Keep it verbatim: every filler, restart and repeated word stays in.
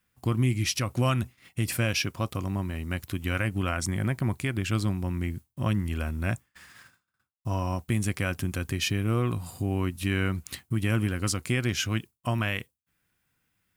akkor mégiscsak van egy felsőbb hatalom, amely meg tudja regulázni. Nekem a kérdés azonban még annyi lenne a pénzek eltüntetéséről, hogy ugye elvileg az a kérdés, hogy amely